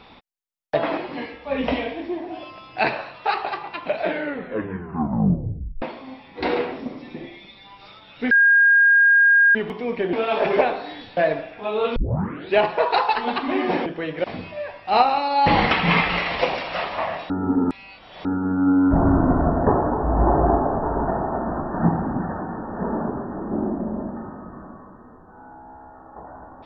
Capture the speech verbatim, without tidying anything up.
Ты бутылками. Ты поиграл.